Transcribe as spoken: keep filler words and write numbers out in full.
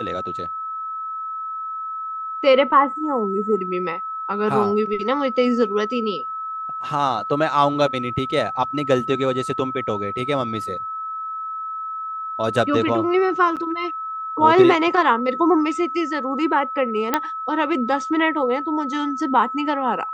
चलेगा तुझे। तेरे पास नहीं होंगी फिर भी मैं, अगर हाँ होंगी भी ना मुझे तेरी जरूरत ही नहीं है। हाँ तो मैं आऊंगा भी नहीं, ठीक है? अपनी गलतियों की वजह से तुम पिटोगे, ठीक है, मम्मी से। और जब क्यों देखो पिटूंगी मैं फालतू में? वो कॉल तेरी मैंने करा, मेरे को मम्मी से इतनी जरूरी बात करनी है ना, और अभी दस मिनट हो गए हैं, तू मुझे उनसे बात नहीं करवा रहा।